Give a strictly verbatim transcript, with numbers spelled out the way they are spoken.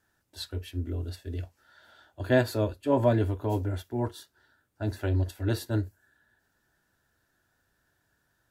description below this video. Okay, so Joe Value for Cold Beer Sports. Thanks very much for listening.